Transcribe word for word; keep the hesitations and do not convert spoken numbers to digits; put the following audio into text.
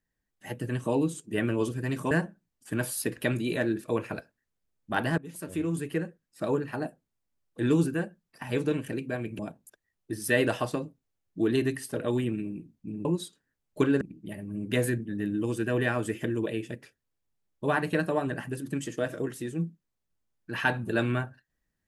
في حته تاني خالص، بيعمل وظيفه تاني خالص في نفس الكام دقيقه اللي في اول حلقه. بعدها بيحصل فيه لغز كده في اول الحلقه. اللغز ده هيفضل مخليك بقى متجوع، ازاي ده حصل وليه ديكستر قوي من من خالص. كل ده يعني منجذب للغز ده وليه عاوز يحله باي شكل. وبعد كده طبعا الاحداث بتمشي شويه في اول سيزون لحد لما